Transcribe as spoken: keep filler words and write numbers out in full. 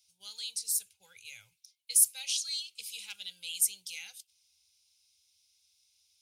willing to support you, especially if you have an amazing gift.